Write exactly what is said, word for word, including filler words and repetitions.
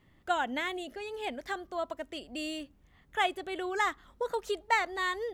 ก่อนหน้านี้ก็ยังเห็นว่าทำตัวปกติดีใครจะไปรู้ล่ะว่าเขาคิดแบบนั้น